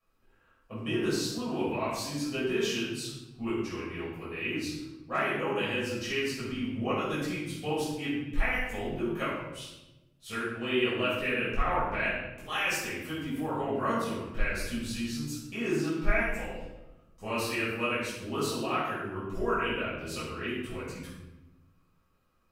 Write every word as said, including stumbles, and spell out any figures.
Amid a slew of off-season additions who have joined the Oakland A's, Ryan Nona has a chance to be one of the team's most impactful newcomers. Certainly a left-handed power bat, blasting fifty-four home runs over the past two seasons is impactful. Plus, the Athletics' Melissa Lockard reported on December eighth, twenty twenty.